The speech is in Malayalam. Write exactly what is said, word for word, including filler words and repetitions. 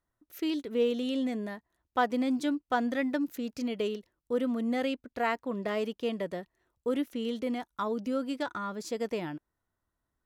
ഹാറ്റ്ഫീൽഡ് വേലിയിൽ നിന്ന് പതിനഞ്ചും പന്ത്രണ്ടും ഫീറ്റിനിടയിൽ ഒരു മുന്നറിയിപ്പ് ട്രാക്ക് ഉണ്ടായിരിക്കേണ്ടത് ഒരു ഫീൽഡിന് ഔദ്യോഗിക ആവശ്യകതയാണ്.